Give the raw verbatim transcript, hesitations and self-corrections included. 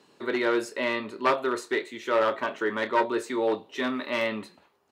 videos and love the respect you showed our country. May God bless you all. Jim and